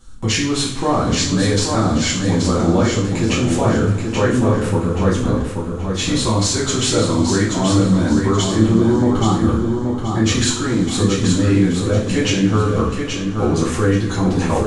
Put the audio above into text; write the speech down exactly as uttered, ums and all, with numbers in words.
But she was surprised, she was astonished, when by the light of the kitchen fire, brightened up for her husband, she saw six or seven great armed men burst into the room upon her, and she screamed so that the maid in that kitchen heard her, but was afraid to come to help.